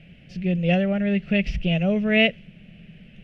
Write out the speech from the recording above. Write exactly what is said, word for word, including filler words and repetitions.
Let's go to the other one really quick, scan over it.